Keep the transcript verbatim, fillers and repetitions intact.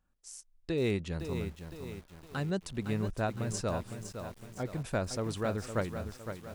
Stay, gentlemen. I meant to begin with that myself. I confess I was rather frightened.